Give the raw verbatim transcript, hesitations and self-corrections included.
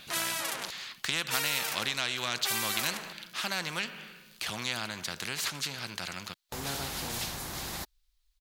그에 반해 어린아이와 젖먹이는 하나님을 경외하는 자들을 상징한다라는 것.